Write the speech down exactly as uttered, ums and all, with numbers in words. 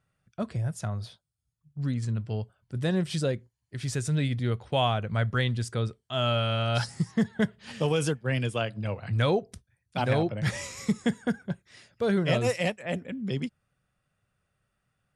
okay, that sounds reasonable. But then if she's like, if she says something you do a quad, my brain just goes, uh. The lizard brain is like, no way. Nope. Not nope. happening. But who knows? And, and, and, and maybe